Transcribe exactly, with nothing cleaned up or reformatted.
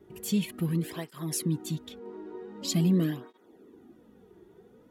Actif pour une fragrance mythique. Shalimar.